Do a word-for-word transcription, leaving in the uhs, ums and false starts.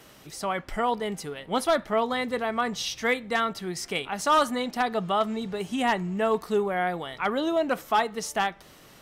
So I pearled into it. Once my pearl landed, I mined straight down to escape. I saw his name tag above me, but he had no clue where I went. I really wanted to fight the stack.